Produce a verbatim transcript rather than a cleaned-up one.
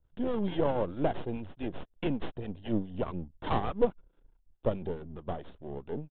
Do your lessons this instant, you young cub, thundered the Vice Warden.